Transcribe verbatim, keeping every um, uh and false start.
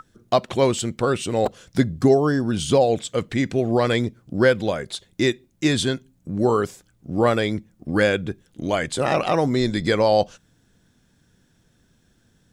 up close and personal the gory results of people running red lights. It isn't worth running red lights. And I, I don't mean to get all